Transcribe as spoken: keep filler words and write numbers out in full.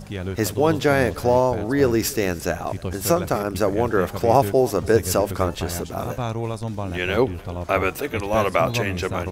His one giant claw really stands out, and sometimes I wonder if Clawful's a bit self-conscious about it. You know, I've been thinking a lot about changing my